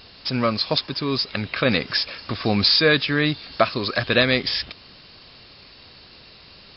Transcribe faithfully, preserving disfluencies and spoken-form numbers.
and runs hospitals and clinics, performs surgery, battles epidemics,